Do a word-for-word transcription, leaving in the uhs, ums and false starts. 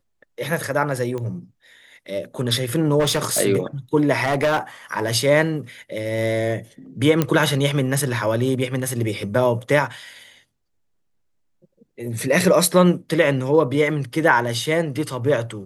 احنا اتخدعنا زيهم. آه، كنا شايفين ان هو شخص ايوه. بيعمل كل حاجة علشان آه، بيعمل كل حاجة عشان يحمي الناس اللي حواليه، بيحمي الناس اللي بيحبها وبتاع. في الاخر اصلا طلع ان هو بيعمل كده علشان دي طبيعته.